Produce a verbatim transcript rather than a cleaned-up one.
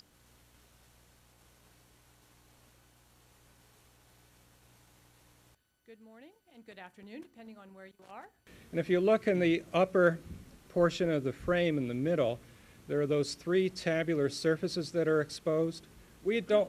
Good morning and good afternoon, depending on where you are. And if you look in the upper portion of the frame in the middle, there are those three tabular surfaces that are exposed. We don't